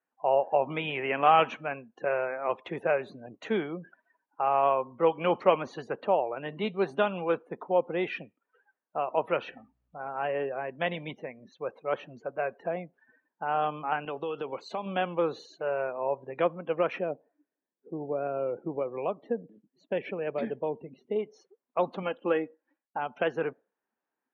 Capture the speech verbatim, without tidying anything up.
of, of me, the enlargement uh, of two thousand two, uh, broke no promises at all, and indeed was done with the cooperation uh, of Russia. Uh, I, I had many meetings with Russians at that time, um, and although there were some members uh, of the government of Russia who were who were reluctant, especially about the Baltic states, ultimately uh, President